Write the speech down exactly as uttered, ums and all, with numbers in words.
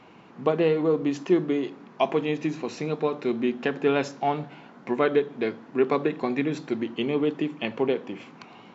but there will be still be opportunities for Singapore to be capitalised on provided the republic continues to be innovative and productive